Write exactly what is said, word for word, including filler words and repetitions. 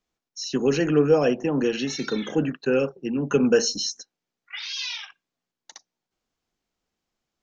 Si Roger Glover a été engagé, c'est comme producteur et non comme bassiste.